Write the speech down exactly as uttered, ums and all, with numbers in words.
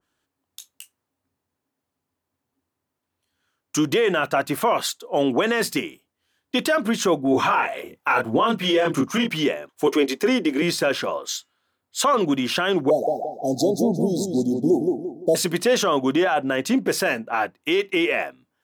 Today na thirty-first on Wednesday. The temperature go high at one p m to three p m for twenty-three degrees Celsius. Sun go dey shine well and gentle breeze go dey blow. Precipitation go dey at nineteen percent at eight a m